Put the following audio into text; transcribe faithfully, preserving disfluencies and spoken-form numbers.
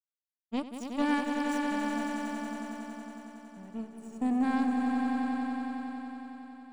It's just that it's enough.